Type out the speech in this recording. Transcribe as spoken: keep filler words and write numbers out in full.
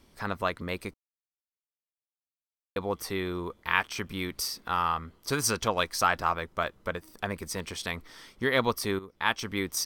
kind of like make a able to attribute. Um, so this is a total like side topic, but but it, I think it's interesting. You're able to attribute